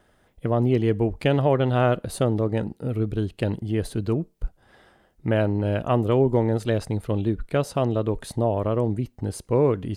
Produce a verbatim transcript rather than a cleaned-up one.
Evangelieboken har den här söndagen rubriken Jesu dop. Men andra årgångens läsning från Lukas handlar dock snarare om vittnesbörd i